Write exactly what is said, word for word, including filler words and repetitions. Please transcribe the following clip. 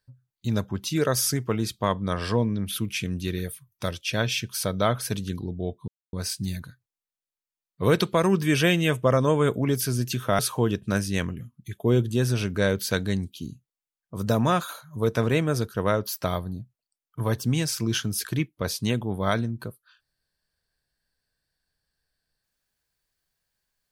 и на пути рассыпались по обнаженным сучьям дерев, торчащих в садах среди глубокого снега. В эту пору движение в Барановой улице затихает, сходит на землю, и кое-где зажигаются огоньки. В домах в это время закрывают ставни. Во тьме слышен скрип по снегу валенков.